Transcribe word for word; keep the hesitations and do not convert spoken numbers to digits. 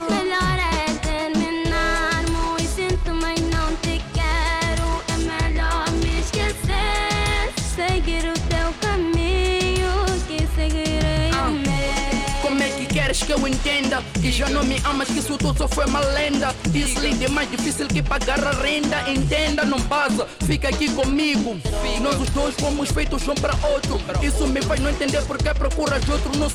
Melhor é terminar, muito sinto, mas não te quero. É melhor me esquecer, seguir o teu caminho, que seguirei ah. o meu. Como é que queres que eu entenda que já não me amas, que isso tudo só foi uma lenda? Desligue, é mais difícil que pagar a renda. Entenda, não passa, fica aqui comigo. Nós os dois fomos feitos um para outro. Isso me faz não entender porque procuras outro. Não